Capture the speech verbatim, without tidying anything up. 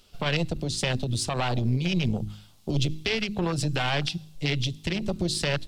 quarenta por cento do salário mínimo, o de periculosidade é de trinta por cento